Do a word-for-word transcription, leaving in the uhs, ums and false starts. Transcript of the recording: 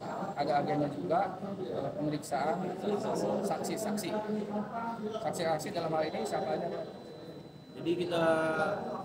ada agenda juga uh, pemeriksaan saksi-saksi. Saksi-saksi dalam hal ini siapa aja? Jadi kita